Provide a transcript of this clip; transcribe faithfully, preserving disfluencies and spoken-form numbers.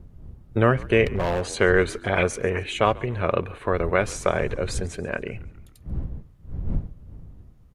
Northgate Mall serves as a shopping hub for the west side of Cincinnati.